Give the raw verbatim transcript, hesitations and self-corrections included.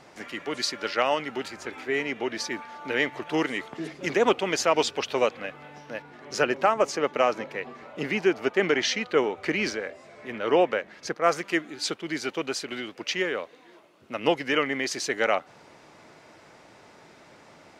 nekih bodi si državnih, bodi si cerkvenih, bodi si, ne vem, kulturnih. In dajmo to med sabo spoštovati, ne. ne. Zaletavati se v praznike in videti v tem rešitev krize in narobe. Se prazniki so tudi zato, da se ljudi odpočijejo. Na mnogih delovnih mestih se gara.